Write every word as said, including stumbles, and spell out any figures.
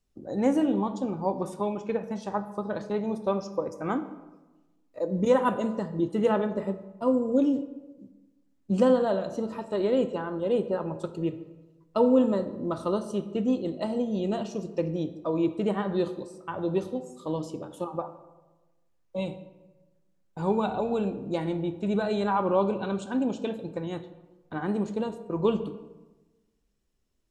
نزل الماتش ان هو بص، هو مشكله حسين الشحات في الفتره الاخيره دي مستواه مش كويس، تمام. بيلعب امتى؟ بيبتدي يلعب امتى حلو؟ اول لا لا لا لا سيبك، حتى يا ريت يا عم، يا ريت يلعب ماتشات كبيره. اول ما ما خلاص يبتدي الاهلي يناقشوا في التجديد، او يبتدي عقده يخلص، عقده بيخلص خلاص، يبقى بسرعه بقى. ايه، هو اول يعني بيبتدي بقى يلعب الراجل. انا مش عندي مشكله في امكانياته، انا عندي مشكله في رجولته.